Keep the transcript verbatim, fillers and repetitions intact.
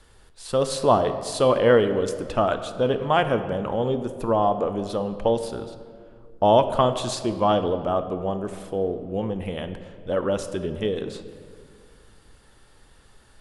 So slight, so airy was the touch, that it might have been only the throb of his own pulses, all consciously vital about the wonderful woman hand that rested in his.